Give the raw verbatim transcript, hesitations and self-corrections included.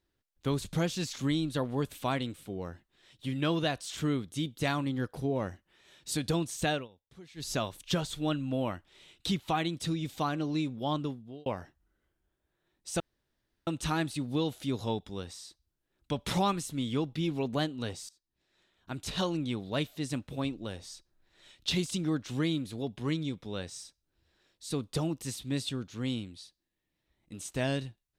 Those precious dreams are worth fighting for. You know that's true deep down in your core. So don't settle, push yourself just one more. Keep fighting till you finally won the war. Sometimes you will feel hopeless, but promise me you'll be relentless. I'm telling you, life isn't pointless. Chasing your dreams will bring you bliss. So don't dismiss your dreams. Instead,